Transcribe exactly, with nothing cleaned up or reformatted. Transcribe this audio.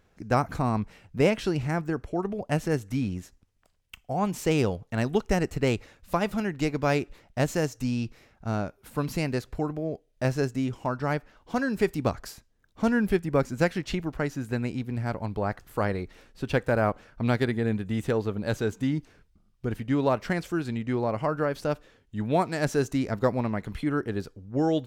dot com, they actually have their portable S S Ds on sale, and I looked at it today. five hundred gigabyte S S D uh, from SanDisk, portable S S D hard drive, one hundred fifty bucks. one hundred fifty bucks. It's actually cheaper prices than they even had on Black Friday. So check that out. I'm not going to get into details of an S S D, but if you do a lot of transfers and you do a lot of hard drive stuff, you want an S S D. I've got one on my computer. It is world